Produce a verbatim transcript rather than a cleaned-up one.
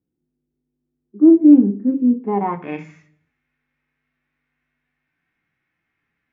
午前くじからです。